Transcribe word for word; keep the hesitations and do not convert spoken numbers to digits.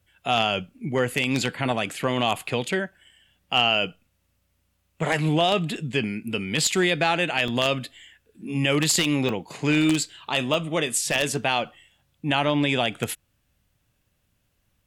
uh, where things are kind of like thrown off kilter. Uh, but I loved the the mystery about it. I loved noticing little clues. I loved what it says about not only like the